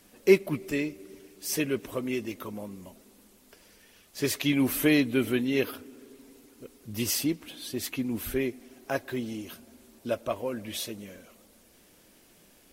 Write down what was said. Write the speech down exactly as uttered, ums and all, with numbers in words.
Écouter, c'est le premier des commandements. C'est ce qui nous fait devenir disciples, c'est ce qui nous fait accueillir la parole du Seigneur.